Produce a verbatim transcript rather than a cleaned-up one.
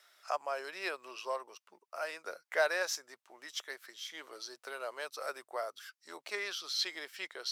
A maioria dos órgãos públicos ainda carece de políticas efetivas e treinamentos adequados. E o que isso significa?